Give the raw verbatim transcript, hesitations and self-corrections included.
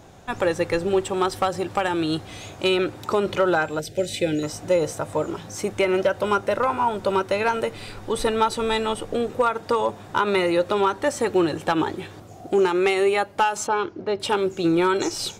Me parece que es mucho más fácil para mí eh, controlar las porciones de esta forma. Si tienen ya tomate roma o un tomate grande, usen más o menos un cuarto a medio tomate según el tamaño. Una media taza de champiñones.